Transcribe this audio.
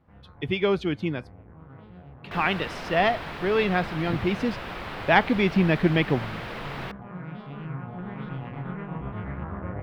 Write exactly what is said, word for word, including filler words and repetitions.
if he goes to a team that's kind of set, really, and has some young pieces, that could be a team that could make a